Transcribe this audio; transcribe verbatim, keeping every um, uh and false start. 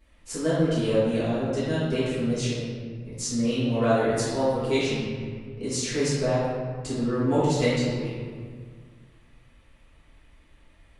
Celebrity El Diablo did not date from mystery. Its name, or rather its qualification, is traced back to the remotest antiquity.